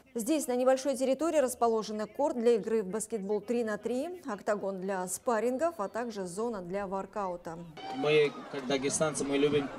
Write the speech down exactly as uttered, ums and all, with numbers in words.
Здесь на небольшой территории расположены корт для игры в баскетбол три на три, октагон для спаррингов, а также зона для воркаута. Мы, как дагестанцы, мы любим